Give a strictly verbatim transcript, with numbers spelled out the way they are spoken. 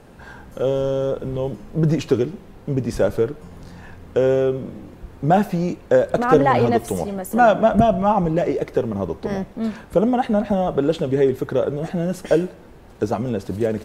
آه انه بدي اشتغل، بدي اسافر، آه ما في اكثر من هذا الطموح، ما ما ما, ما عم نلاقي اكثر من هذا الطموح. فلما نحن نحن بلشنا بهي الفكره انه نحن نسال اذا عملنا استبيان